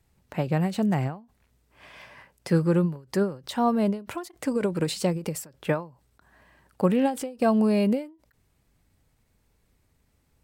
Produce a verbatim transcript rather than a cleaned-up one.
발견하셨나요? 두 그룹 모두 처음에는 프로젝트 그룹으로 시작이 됐었죠. 고릴라즈의 경우에는